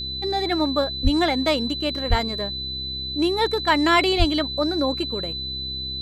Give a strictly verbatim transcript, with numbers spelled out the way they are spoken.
എന്നതിനു മുമ്പ് നിങ്ങൾ എന്താ ഇൻഡിക്കേറ്റർ ഇടാഞ്ഞത്? നിങ്ങൾക്ക് കണ്ണാടിയിലെങ്കിലും ഒന്ന് നോക്കിക്കൂടെ?